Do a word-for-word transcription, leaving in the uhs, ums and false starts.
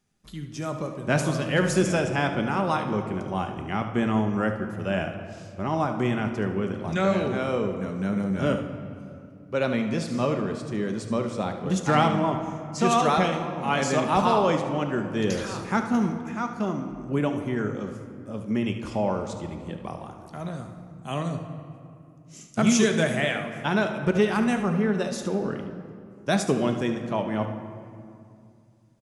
You jump up and that's what ever since that's happened, I like looking at lightning. I've been on record for that, but I don't like being out there with it like no, that. No, no, no, no, no, no. But I mean, this motorist here, this motorcyclist, just driving I mean, along. So just okay, driving along, so I've pop. always wondered this: how come, how come we don't hear of of many cars getting hit by lightning? I know, I don't know. I'm you, sure they have. I know, but I never hear that story. That's the one thing that caught me off.